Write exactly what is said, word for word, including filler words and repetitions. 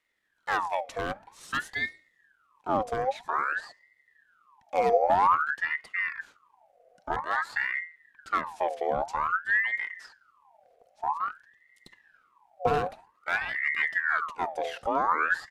Of the top fifty all-time scores, unlock detective. What did I say? Top fifty all-time video games. But I haven't looked at the scores